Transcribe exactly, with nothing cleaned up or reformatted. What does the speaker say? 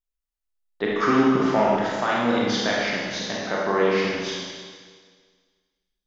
The crew performed final inspections and preparations.